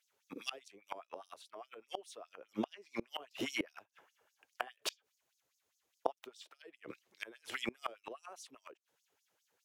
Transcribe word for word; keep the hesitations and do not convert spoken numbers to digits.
amazing night last night, and also an amazing night here at Optus Stadium. And as we know, last night